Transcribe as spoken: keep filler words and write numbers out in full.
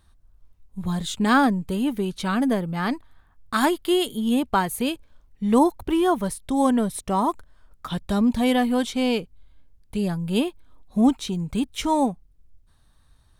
વર્ષના અંતે વેચાણ દરમિયાન આઈ.કે.ઈ.એ. પાસે લોકપ્રિય વસ્તુઓનો સ્ટોક ખતમ થઈ રહ્યો છે, તે અંગે હું ચિંતિત છું.